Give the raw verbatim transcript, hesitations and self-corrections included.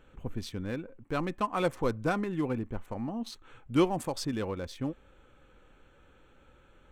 professionnelle permettant à la fois d'améliorer les performances, de renforcer les relations